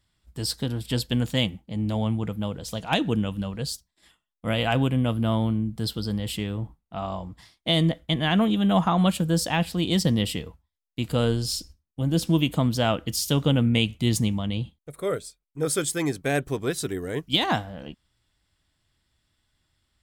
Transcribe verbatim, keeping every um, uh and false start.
this could have just been a thing and no one would have noticed. Like, I wouldn't have noticed, right? I wouldn't have known this was an issue. Um, and, and I don't even know how much of this actually is an issue, because when this movie comes out, it's still going to make Disney money. Of course. No such thing as bad publicity, right? Yeah.